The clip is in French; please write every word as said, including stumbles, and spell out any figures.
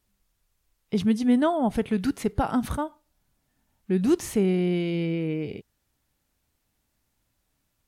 Et je me dis, mais non, en fait, le doute, c'est pas un frein. Le doute, c'est...